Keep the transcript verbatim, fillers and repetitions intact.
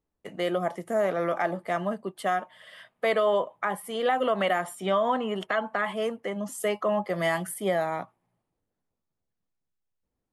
de los artistas de la, a los que vamos a escuchar, pero así la aglomeración y tanta gente, no sé, como que me da ansiedad.